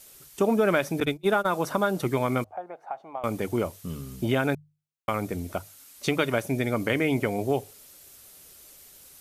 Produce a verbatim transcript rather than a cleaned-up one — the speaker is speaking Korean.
조금 전에 말씀드린 일 안하고 삼 안 적용하면 팔백사십만 원 되고요. 음. 이 안은 만 원 됩니다. 지금까지 말씀드린 건 매매인 경우고